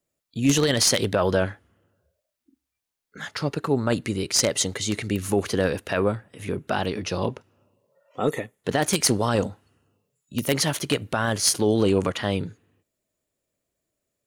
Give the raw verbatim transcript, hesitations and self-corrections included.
usually in a city builder, tropical might be the exception because you can be voted out of power if you're bad at your job. Okay. But that takes a while. You things have to get bad slowly over time.